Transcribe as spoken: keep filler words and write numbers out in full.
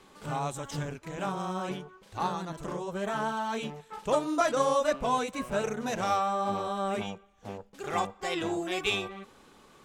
Casa cercherai, tana troverai, tomba è dove poi ti fermerai. Grotta è lunedì,